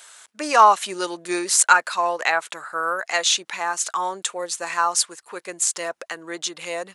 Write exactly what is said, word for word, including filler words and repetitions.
"Be off, you little goose," I called after her as she passed on towards the house with quickened step and rigid head.